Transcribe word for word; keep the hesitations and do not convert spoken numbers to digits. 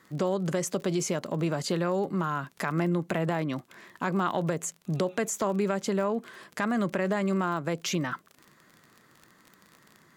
do dvestopäťdesiat obyvateľov má kamennú predajňu. Ak má obec do päťsto obyvateľov, kamennú predajňu má väčšina.